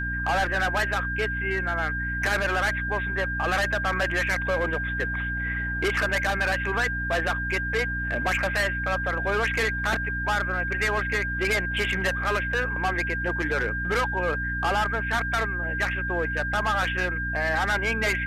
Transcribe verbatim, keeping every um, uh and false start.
Алар жана байжак кетсин, анан камералар ачык болсун деп, алар айтат андай деле шарт койгон жокпуз деп. Эч кандай камера ачылбайт, байжак кетпейт, башка саясий талаптарды койбош керек, тартип баардыгына бирдей болуш керек деген чечимде калышты мамлекеттин өкүлдөрү. Бирок алардын шарттарын жакшыртуу боюнча тамак ашын, анан эң негизги